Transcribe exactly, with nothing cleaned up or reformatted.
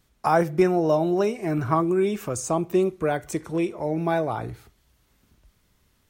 I've been lonely and hungry for something practically all my life.